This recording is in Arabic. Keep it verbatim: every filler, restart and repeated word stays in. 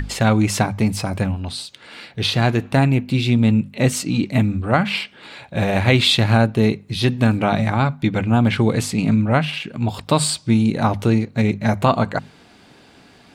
يساوي ساعتين ساعتين ونص. الشهادة الثانية بتيجي من إس إي إم Rush. آه هاي الشهادة جدا رائعة ببرنامج هو إس إي إم Rush، مختص بإعطائك